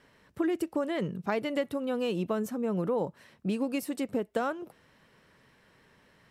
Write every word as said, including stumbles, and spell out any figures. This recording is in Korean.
폴리티코는 바이든 대통령의 이번 서명으로 미국이 수집했던